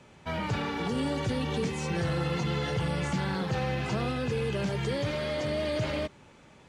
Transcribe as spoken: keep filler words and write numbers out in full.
We'll take it slow, I guess I'll call it a day.